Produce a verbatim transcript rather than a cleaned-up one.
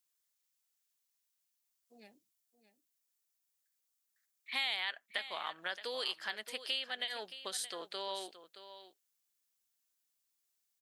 হ্যাঁ, আর দেখো আমরা তো এখানে থেকেই মানে অভ্যস্ত তো।